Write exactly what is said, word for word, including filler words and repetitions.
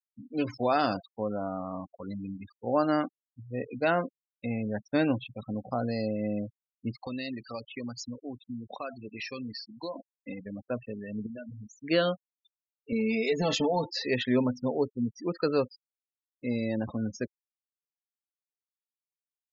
לרפואה, את כל החולים בקורונה, וגם לעצמנו, שככה נוכל להתכונן לקראת יום עצמאות מיוחד וראשון מסוגו, במצב של מדינה במסגר. איזה משמעות יש ליום עצמאות במציאות כזאת? אנחנו ננסה